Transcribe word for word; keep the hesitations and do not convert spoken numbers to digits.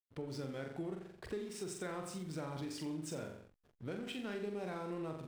Pouze Merkur, který se ztrácí v záři slunce. Venuši najdeme ráno nad